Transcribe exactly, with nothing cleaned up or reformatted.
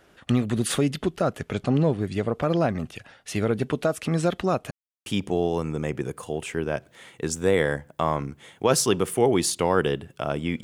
У них будут свои депутаты, притом новые в Европарламенте, с евродепутатскими зарплатами. People and the, maybe the culture that is there. Um, Wesley, before we started, uh, you